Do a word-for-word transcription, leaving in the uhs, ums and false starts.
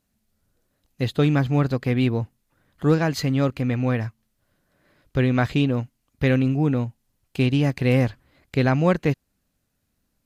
Estoy más muerto que vivo. Ruega al Señor que me muera. Pero imagino, pero ninguno quería creer que la muerte